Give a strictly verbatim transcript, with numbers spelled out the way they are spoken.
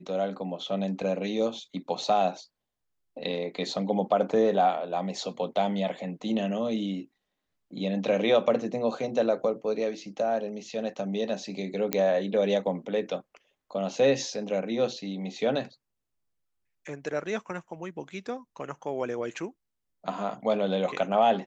litoral como son Entre Ríos y Posadas, eh, que son como parte de la, la Mesopotamia argentina, ¿no? Y, y en Entre Ríos aparte tengo gente a la cual podría visitar, en Misiones también, así que creo que ahí lo haría completo. ¿Conocés Entre Ríos y Misiones? Entre Ríos conozco muy poquito, conozco Gualeguaychú, Ajá, bueno, el de los que carnavales.